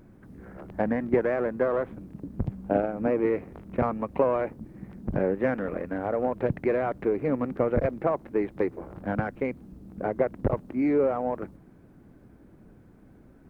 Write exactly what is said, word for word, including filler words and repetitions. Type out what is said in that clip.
and then get Allen Dulles and uh, maybe John McCloy uh, generally. Now, I don't want that to get out to a human because I haven't talked to these people, and I can't. I got to talk to you. I want to